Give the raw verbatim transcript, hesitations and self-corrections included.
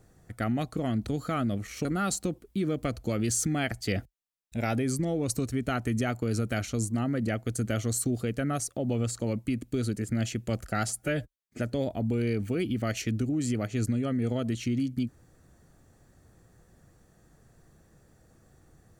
Макрон, Труханов, наступ і випадкові смерті. Радий знову вас тут вітати, дякую за те, що з нами, дякую за те, що слухаєте нас, обов'язково підписуйтесь на наші подкасти, для того, аби ви і ваші друзі, ваші знайомі, родичі, рідні